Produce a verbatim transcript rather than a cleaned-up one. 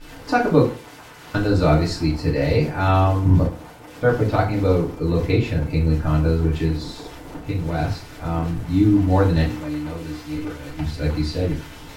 Talk about condos obviously today. Um, start by talking about the location of Kingly Condos, which is King West. Um, you more than anybody know this neighborhood. Like you said, you've